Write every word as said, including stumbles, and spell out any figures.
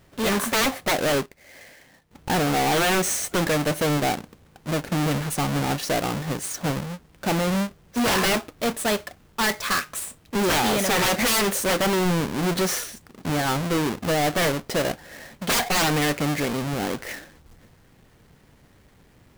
yeah. and stuff, but, like, I don't know, I always think of the thing that the comedian Hasan Minhaj said on his homecoming stand-up. Yeah, it's, like, our tax. Yeah, so my parents, like, I mean, you just, yeah, they, they're out there to get that American dream, like,